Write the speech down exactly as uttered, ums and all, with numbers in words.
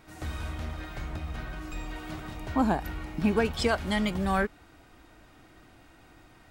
What? He wakes you up and then ignores